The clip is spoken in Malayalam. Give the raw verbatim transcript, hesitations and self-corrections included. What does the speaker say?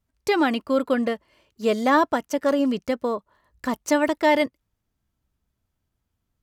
ഒറ്റ മണിക്കൂർ കൊണ്ട് എല്ലാ പച്ചക്കറിയും വിറ്റപ്പോ കച്ചവടക്കാരൻ